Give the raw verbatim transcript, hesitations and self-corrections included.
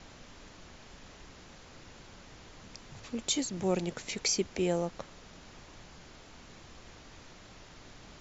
включи сборник фиксипелок